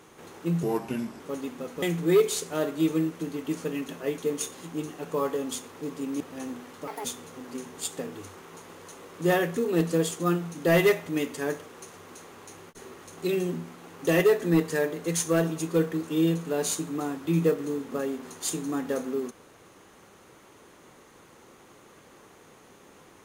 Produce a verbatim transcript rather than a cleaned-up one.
important for the purpose, and weights are given to the different items in accordance with the need and purpose of the study. There are two methods. One, direct method. In direct method, x bar is equal to A plus sigma dw by sigma w.